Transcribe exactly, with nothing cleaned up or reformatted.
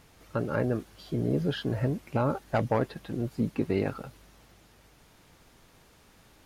An einem chinesischen Händler erbeuteten sie Gewehre.